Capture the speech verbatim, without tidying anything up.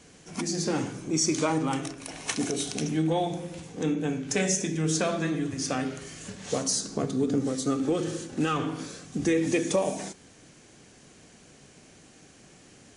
This is an easy guideline, because if you go and, and test it yourself, then you decide what's what's good and what's not good. Now, the, the top.